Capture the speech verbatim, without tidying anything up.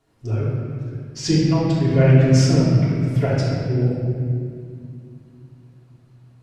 though, seemed not to be very concerned with the threat of war.